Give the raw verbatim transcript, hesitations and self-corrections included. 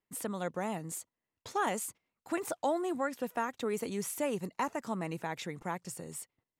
similar brands. Plus, Quince only works with factories that use safe and ethical manufacturing practices.